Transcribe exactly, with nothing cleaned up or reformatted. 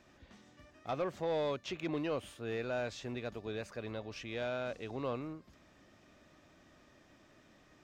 Adolfo Txiki Muñoz, ela sindikatuko idazkari nagusia, egunon.